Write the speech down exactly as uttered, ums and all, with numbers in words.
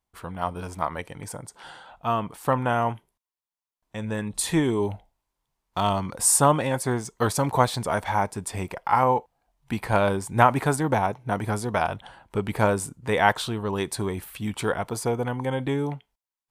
from now. That does not make any sense. Um, from now. And then two, um, some answers or some questions I've had to take out because, not because they're bad, not because they're bad, but because they actually relate to a future episode that I'm going to do.